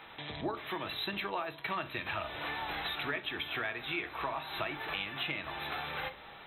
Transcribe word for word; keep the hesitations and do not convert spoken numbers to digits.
Work from a centralized content hub. Stretch your strategy across sites and channels.